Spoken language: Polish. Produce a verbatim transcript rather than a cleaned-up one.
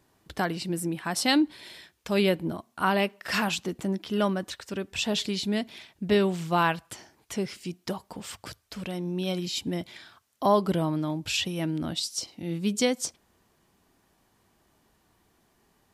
ptaliśmy z Michasiem, to jedno, ale każdy ten kilometr, który przeszliśmy, był wart tych widoków, które mieliśmy ogromną przyjemność widzieć.